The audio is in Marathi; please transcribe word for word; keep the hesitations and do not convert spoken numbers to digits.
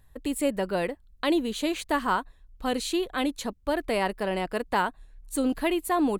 मातीचे दगड आणि विशेषतः फरशी आणि छप्पर तयार करण्याकरता चुनखडीचा